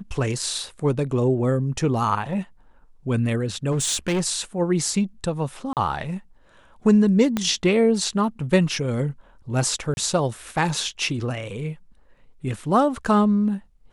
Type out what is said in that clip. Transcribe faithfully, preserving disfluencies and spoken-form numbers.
place for the glowworm to lie, when there is no space for receipt of a fly, when the midge dares not venture, lest herself fast she lay. If love come,